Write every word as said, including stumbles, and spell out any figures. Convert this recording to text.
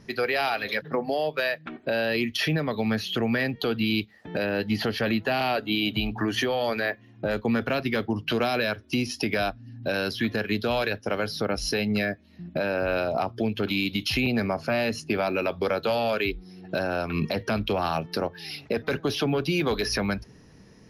territoriale che promuove eh, il cinema come strumento di, eh, di socialità, di, di inclusione, eh, come pratica culturale e artistica eh, sui territori attraverso rassegne eh, appunto di, di cinema, festival, laboratori ehm, e tanto altro. È per questo motivo che siamo